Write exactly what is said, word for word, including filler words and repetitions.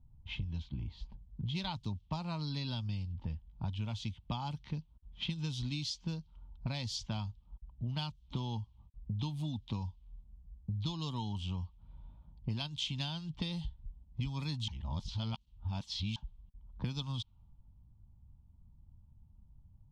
Schindler's List. Girato parallelamente a Jurassic Park, Schindler's List resta un atto dovuto, doloroso e lancinante di un regista. Credo non